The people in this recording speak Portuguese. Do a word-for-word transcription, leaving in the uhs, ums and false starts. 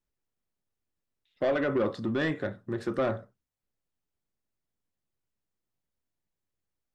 Fala, Gabriel, tudo bem, cara? Como é que você tá?